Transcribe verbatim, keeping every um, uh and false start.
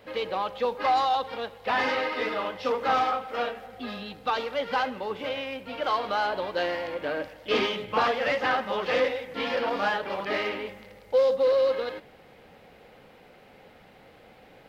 T'es dans ton coffre, t'es dans ton coffre. Il va y raisin manger, dit que dans ma dondelle. Il va y raisin manger, dit que dans ma dondelle. Au bout de